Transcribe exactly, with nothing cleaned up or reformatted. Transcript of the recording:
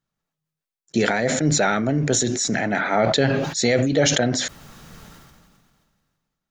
Die reifen Samen besitzen eine harte, sehr widerstandsfähige